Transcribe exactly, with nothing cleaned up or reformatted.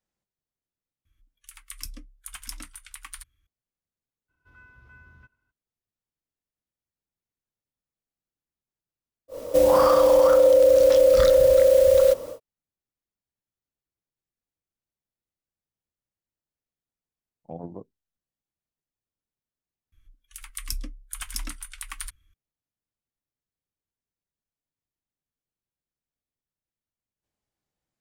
والله